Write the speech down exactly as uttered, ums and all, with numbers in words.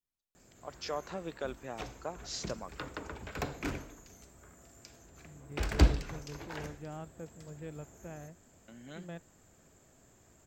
और चौथा विकल्प है आपका स्टमक। जहाँ तक मुझे लगता है मैं